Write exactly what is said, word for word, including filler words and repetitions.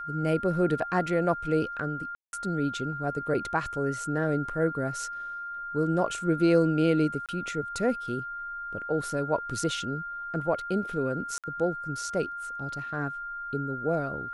The neighbourhood of Adrianople and the eastern region, where the great battle is now in progress, will not reveal merely the future of Turkey, but also what position and what influence the Balkan states are to have in the world.